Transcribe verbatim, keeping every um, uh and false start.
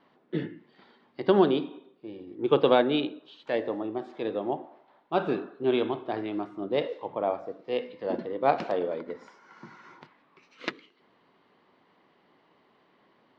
共に御言葉に聞きたいと思いますけれども、まず祈りを持って始めますので、心合わせていただければ幸いです。